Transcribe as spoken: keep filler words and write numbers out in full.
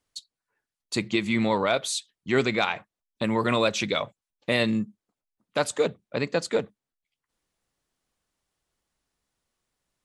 to give you more reps, you're the guy and we're going to let you go. And that's good. I think that's good.